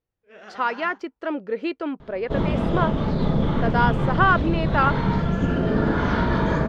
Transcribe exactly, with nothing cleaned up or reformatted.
छायाचित्रं गृहीतुं प्रयतते स्म तदा सः अभिनेता